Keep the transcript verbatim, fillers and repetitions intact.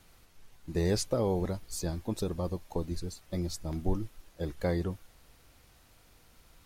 De esta obra se han conservado códices en Estambul, El Cairo.